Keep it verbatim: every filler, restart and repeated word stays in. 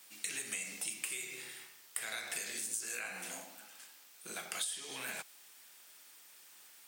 elementi che caratterizzeranno la passione,